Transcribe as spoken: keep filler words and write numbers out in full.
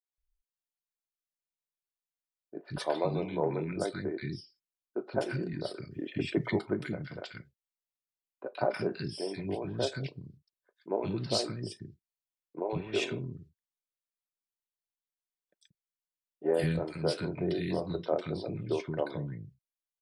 It's common in moments like this to tell yourself you should pick up a bit better. The others seem more settled, more decisive, more sure. Yet uncertainty is not the person of shortcoming.